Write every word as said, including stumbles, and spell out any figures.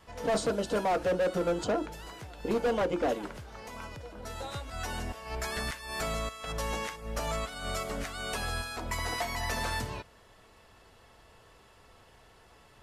First सेमेस्टरमा अध्ययनरत हुनुहुन्छ rhythm अधिकारी।